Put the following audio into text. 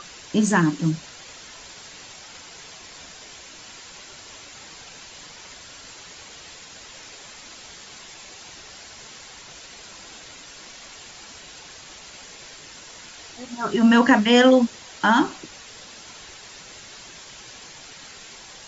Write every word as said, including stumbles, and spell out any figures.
Exato. E o meu cabelo. Hã?